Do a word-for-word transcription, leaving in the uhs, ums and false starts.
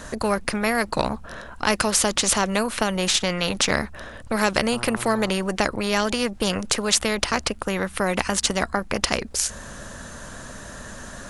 or chimerical, I call such as have no foundation in nature, nor have any conformity with that reality of being to which they are tactically referred as to their archetypes.